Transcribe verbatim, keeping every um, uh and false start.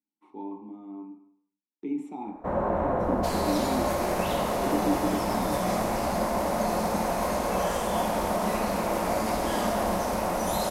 forma pensar.